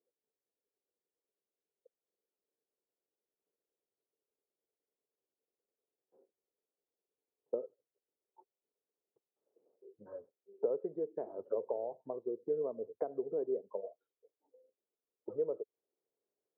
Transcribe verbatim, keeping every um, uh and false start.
Tớ xin chia sẻ, tớ có, mặc dù nhưng mà mình phải căn đúng thời điểm có, nhưng mà